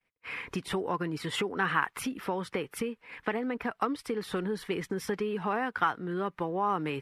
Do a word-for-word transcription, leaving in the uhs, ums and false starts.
De to organisationer har ti forslag til, hvordan man kan omstille sundhedsvæsenet, så det i højere grad møder borgere med